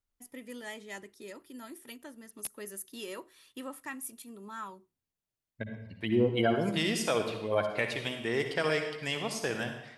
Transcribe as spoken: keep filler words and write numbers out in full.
privilegiada que eu, que não enfrenta as mesmas coisas que eu, e vou ficar me sentindo mal? E, e além disso, ela, tipo, ela quer te vender que ela é que nem você, né?